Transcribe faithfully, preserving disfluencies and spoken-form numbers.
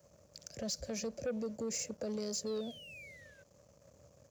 расскажи про бегущий по лезвию